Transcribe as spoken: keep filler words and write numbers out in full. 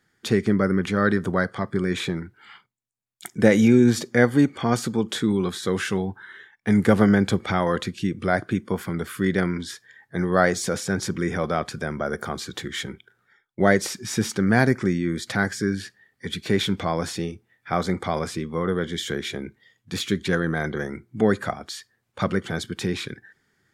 taken by the majority of the white population that used every possible tool of social and governmental power to keep Black people from the freedoms and rights ostensibly held out to them by the Constitution. Whites systematically used taxes, education policy, housing policy, voter registration, district gerrymandering, boycotts, public transportation,